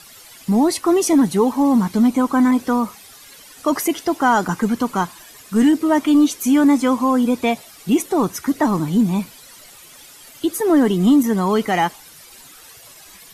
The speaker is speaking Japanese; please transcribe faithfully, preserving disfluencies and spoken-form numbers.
申込者の情報をまとめておかないと、国籍とか学部とかグループ分けに必要な情報を入れてリストを作った方がいいね。いつもより人数が多いから、